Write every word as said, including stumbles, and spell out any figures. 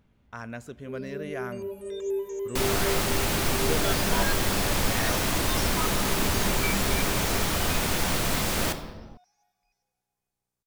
อ่านหนังสือพิมพ์วันนี้หรือยังรู้ไหมเรื่องมันออกแล้ว